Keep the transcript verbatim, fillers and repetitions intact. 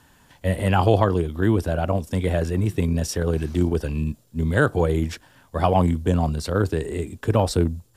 And, and I wholeheartedly agree with that. I don't think it has anything necessarily to do with a n- numerical age or how long you've been on this earth. It, it could also